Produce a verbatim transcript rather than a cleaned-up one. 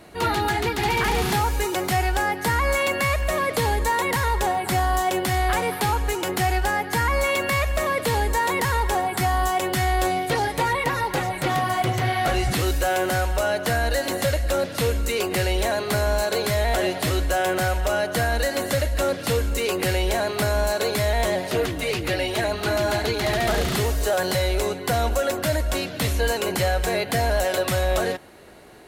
चले उता बन करती फिसलन जावे डाल में।